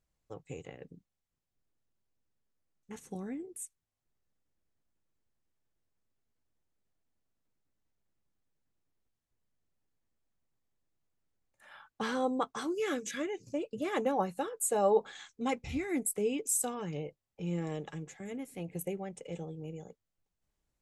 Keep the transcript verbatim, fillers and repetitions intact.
located? At Florence? Um, oh yeah, I'm trying to think. Yeah, no, I thought so. My parents, they saw it, and I'm trying to think because they went to Italy maybe like